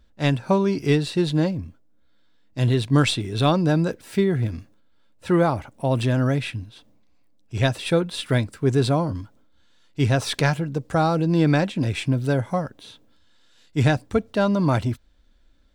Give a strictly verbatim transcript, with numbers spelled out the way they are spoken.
and holy is his name. And his mercy is on them that fear him throughout all generations. He hath showed strength with his arm. He hath scattered the proud in the imagination of their hearts. He hath put down the mighty.